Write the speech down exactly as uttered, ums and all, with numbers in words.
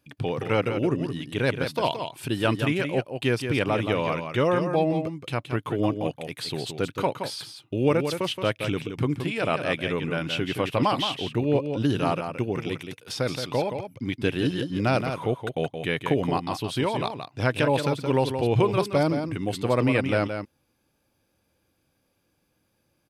på Röda Orm i Grebbestad. Fri entré och, och spelar gör Girlbomb, Capricorn och Exhausted Cox. Årets första klubb punkterad äger rum den tjugoförsta mars och då lirar Dårligt sällskap, Myteri, Nervchock och Koma Asociala. Det här kalaset går loss på hundra spänn. Du måste vara medlem.